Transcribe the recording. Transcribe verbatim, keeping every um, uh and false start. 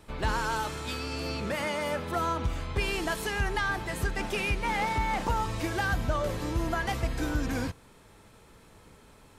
ラブ夢 from ヴィーナスなんて素敵ね。僕らの生まれてくる